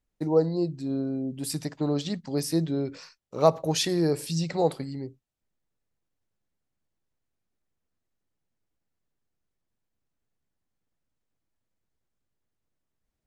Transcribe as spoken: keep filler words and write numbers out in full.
éloigner de, de ces technologies pour essayer de rapprocher euh, physiquement, entre guillemets.